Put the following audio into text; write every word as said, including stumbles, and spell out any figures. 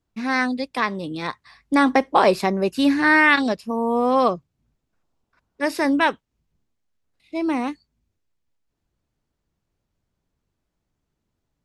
ห้างด้วยกันอย่างเงี้ยนางไปปล่อยฉันไว้ที่ห้างอะโธแล้วฉันแบบใช่ไหม